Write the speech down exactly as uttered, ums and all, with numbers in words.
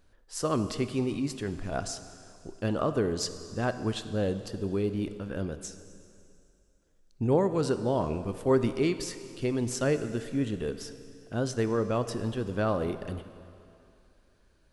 some taking the eastern pass, and others that which led to the Wadi of Emmets. Nor was it long before the apes came in sight of the fugitives, as they were about to enter the valley, and